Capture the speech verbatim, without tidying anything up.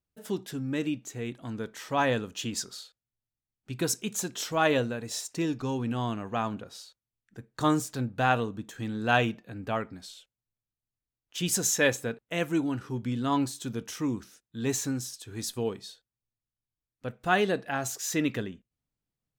helpful to meditate on the trial of Jesus, because it's a trial that is still going on around us, the constant battle between light and darkness. Jesus says that everyone who belongs to the truth listens to his voice. But Pilate asks cynically,